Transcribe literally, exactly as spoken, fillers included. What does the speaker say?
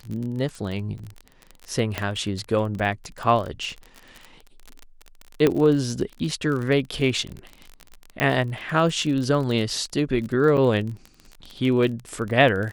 sniffling and saying how she was going back to college. It was the Easter vacation, and how she was only a stupid girl and he would forget her.